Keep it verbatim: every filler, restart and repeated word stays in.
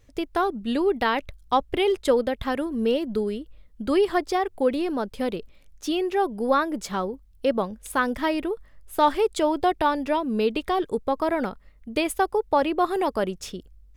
ସ୍ଥିତ blue Dart April ଚଉଦ ଠାରୁ ମେ ଦୁଇ, ଦୁଇହଜାର କୋଡ଼ିଏ ମଧ୍ୟରେ ଚୀନ୍‌ର ଗୁଆଙ୍ଗ୍‌ଝାଉ ଏବଂ ସାଙ୍ଘାଇରୁ ଶହେ ଚଉଦ ଟନ୍‌ର ମେଡିକାଲ୍ ଉପକରଣ ଦେଶକୁ ପରିବହନ କରିଛି ।